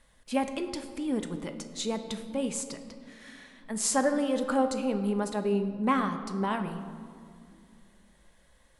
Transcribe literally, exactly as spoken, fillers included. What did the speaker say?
She had interfered with it, she had defaced it, and suddenly it occurred to him he must have been mad to marry.